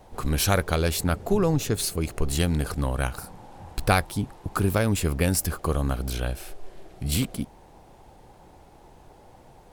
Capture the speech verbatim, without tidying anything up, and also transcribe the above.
Myszarka leśna kulą się w swoich podziemnych norach. Ptaki ukrywają się w gęstych koronach drzew. Dziki